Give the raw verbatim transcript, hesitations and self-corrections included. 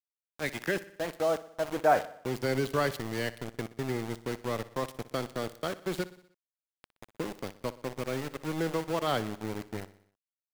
Thank you, Chris. Thanks, guys. Have a good day. Queensland is racing. The action continuing this week right across the Sunshine State. Visit queensland dot com dot a u. But remember, what are you really doing?